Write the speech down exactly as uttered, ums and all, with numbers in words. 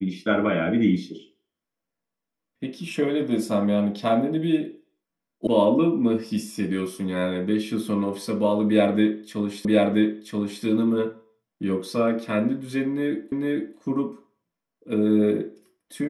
işler bayağı bir değişir. Peki şöyle desem, yani kendini bir bağlı mı hissediyorsun yani? beş yıl sonra ofise bağlı bir yerde çalış bir yerde çalıştığını mı, yoksa kendi düzenini kurup, eee, tüm